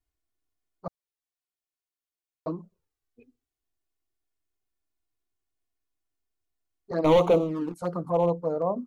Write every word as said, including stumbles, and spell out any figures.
يعني هو كان ساعة انهار ولا الطيران؟